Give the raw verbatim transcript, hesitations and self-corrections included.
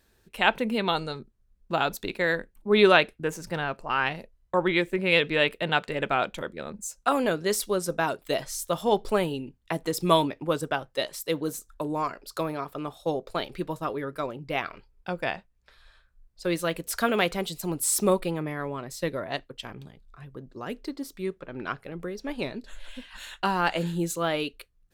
Captain came on the loudspeaker. Were you like, this is going to apply? Or were you thinking it'd be like an update about turbulence? Oh, no, this was about this. The whole plane at this moment was about this. It was alarms going off on the whole plane. People thought we were going down. Okay. So he's like, it's come to my attention someone's smoking a marijuana cigarette, which I'm like, I would like to dispute, but I'm not going to raise my hand. Uh, and he's like,